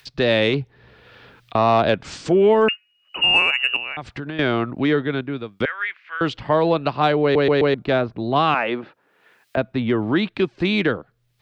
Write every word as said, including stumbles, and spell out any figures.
day uh, at four afternoon, we are going to do the very first Harland Highway podcast live at the Eureka Theater.